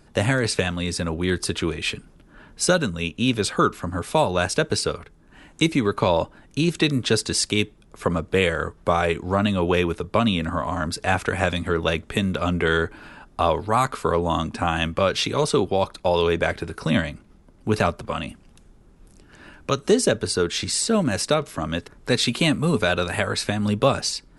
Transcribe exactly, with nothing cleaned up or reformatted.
The Harris family is in a weird situation. Suddenly, Eve is hurt from her fall last episode. If you recall, Eve didn't just escape from a bear by running away with a bunny in her arms after having her leg pinned under a rock for a long time, but she also walked all the way back to the clearing without the bunny. But this episode, she's so messed up from it that she can't move out of the Harris family bus.